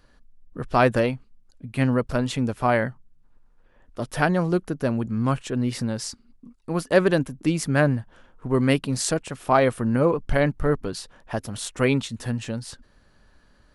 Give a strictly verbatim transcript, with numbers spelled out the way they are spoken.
replied they, again replenishing the fire. D'Artagnan looked at them with much uneasiness. It was evident that these men, who were making such a fire for no apparent purpose, had some strange intentions.